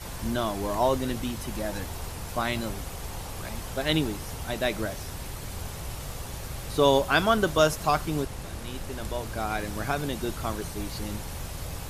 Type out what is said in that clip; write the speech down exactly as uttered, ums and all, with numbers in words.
No, we're all gonna be together, finally, right? But anyways, I digress. So I'm on the bus talking with Nathan about God, and we're having a good conversation.